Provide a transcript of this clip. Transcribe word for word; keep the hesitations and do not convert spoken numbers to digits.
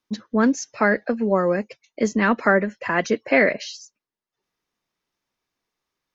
once part of Warwick, is now part of Paget parish.